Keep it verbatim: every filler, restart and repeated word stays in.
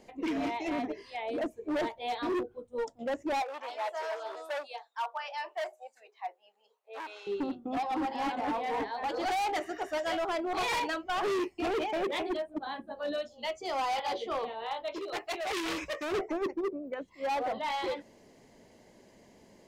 gaskiya irin ya ce sosai. Akwai yan face it with Habibi. Eh, amarya da ango. Wace ne da suka sagalo hannu nan ba? Zaki ga su ba an sagalo shi. Na cewa ya ga show. Ya ga show. Gaskiya wallahi